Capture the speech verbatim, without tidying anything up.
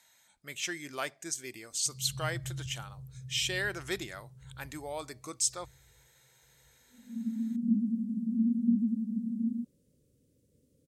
Make sure you like this video, subscribe to the channel, share the video, and do all the good stuff.